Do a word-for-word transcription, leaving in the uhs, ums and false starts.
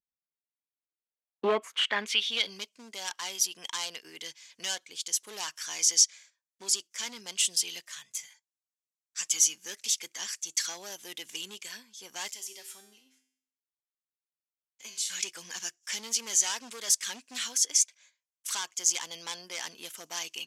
Jetzt stand sie hier inmitten der eisigen Einöde nördlich des Polarkreises, wo sie keine Menschenseele kannte. Hatte sie wirklich gedacht, die Trauer würde weniger, je weiter sie davonlief? »Entschuldigung, aber können Sie mir sagen, wo das Krankenhaus ist?« fragte sie einen Mann, der an ihr vorbeiging.